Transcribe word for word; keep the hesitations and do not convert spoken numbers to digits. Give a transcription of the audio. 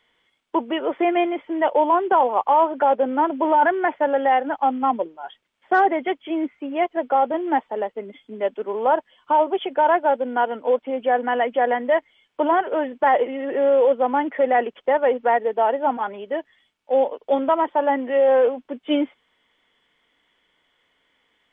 bu feminismdə olan dalğa ağ qadınlar bunların məsələlərini anlamırlar. Sadəcə cinsiyyət və qadın məsələsinin üstündə dururlar. Halbuki qara qadınların ortaya gəlmələ gələndə bunlar öz, o zaman köləlikdə və bərdədarı zamanı idi. O, onda məsələn bu cins